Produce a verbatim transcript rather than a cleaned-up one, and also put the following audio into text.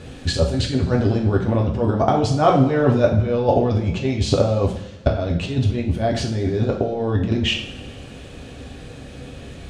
stuff. Thanks again to Brenda Lindberg coming on the program. I was not aware of that bill or the case of uh, kids being vaccinated or getting sh-